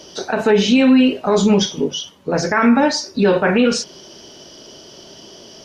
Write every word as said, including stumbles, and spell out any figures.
Afegiu-hi els musclos, les gambes i el pernil.